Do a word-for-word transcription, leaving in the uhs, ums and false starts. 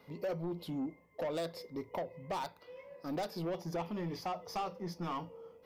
be able to collect the cup back, and that is what is happening in the south southeast now.